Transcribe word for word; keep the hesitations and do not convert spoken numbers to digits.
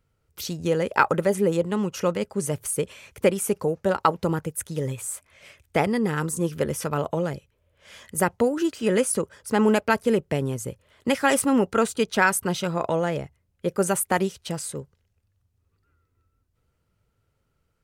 Třídili a odvezli jednomu člověku ze vsi, který si koupil automatický lis. Ten nám z nich vylisoval olej. Za použití lisu jsme mu neplatili penězi. Nechali jsme mu prostě část našeho oleje, jako za starých časů.